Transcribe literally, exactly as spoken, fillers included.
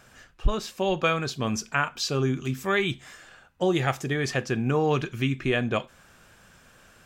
plus four bonus months absolutely free. All you have to do is head to nordvpn dot com